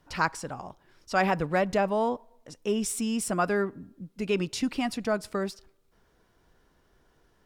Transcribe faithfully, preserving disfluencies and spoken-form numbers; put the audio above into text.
tax it all. So I had the Red Devil, A C, some other, they gave me two cancer drugs first.